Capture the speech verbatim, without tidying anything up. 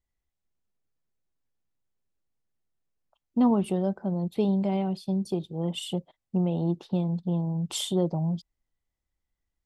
那我觉得可能最应该要先解决的是你每一天天吃的东西。